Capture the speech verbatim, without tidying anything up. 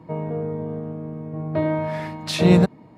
지난